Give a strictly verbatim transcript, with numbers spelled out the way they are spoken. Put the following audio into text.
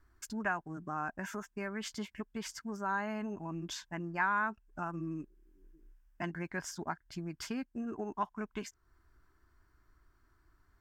du darüber? Ist es dir wichtig, glücklich zu sein? Und wenn ja, ähm, entwickelst du Aktivitäten, um auch glücklich zu sein?